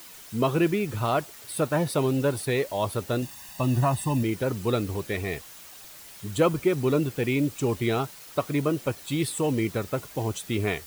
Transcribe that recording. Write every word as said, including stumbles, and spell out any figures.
मग़रिबी घाट सतह समंदर से औसतन पंद्रह सौ मीटर बुलंद होते हैं, जबकि बुलंद तरीन चोटियाँ तकरीबन पच्चीस सौ मीटर तक पहुँचती हैं।